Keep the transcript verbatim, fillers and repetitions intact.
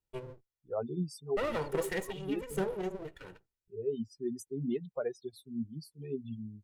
E olha isso. Não, é um processo de divisão mesmo, né, cara? É isso, eles têm medo, parece, de assumir isso, né, de